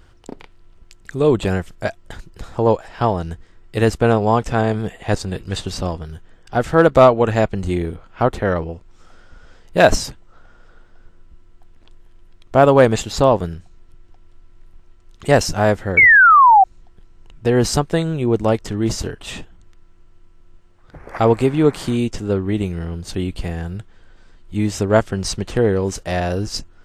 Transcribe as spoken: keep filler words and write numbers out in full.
Hello, Jennifer. Uh, hello, Helen. It has been a long time, hasn't it, Mister Sullivan? I've heard about what happened to you. How terrible. Yes. By the way, Mister Sullivan. Yes, I have heard. There is something you would like to research. I will give you a key to the reading room so you can use the reference materials as